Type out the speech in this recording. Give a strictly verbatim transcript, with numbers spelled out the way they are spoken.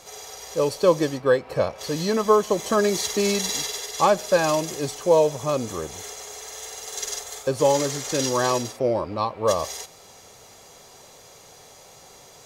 it'll still give you great cut. So universal turning speed I've found is twelve hundred, as long as it's in round form, not rough.